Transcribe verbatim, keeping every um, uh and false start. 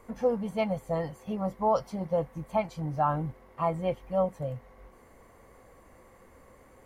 To prove his innocence, he was brought to the detention zone as if guilty.